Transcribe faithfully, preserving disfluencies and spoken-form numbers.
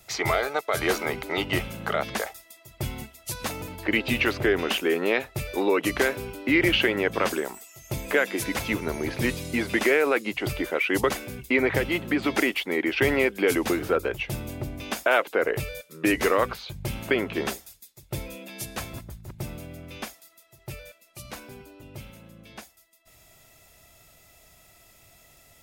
Максимально полезной книги кратко. Критическое мышление, логика и решение проблем. Как эффективно мыслить, избегая логических ошибок и находить безупречные решения для любых задач. Авторы: Big Rocks Thinking.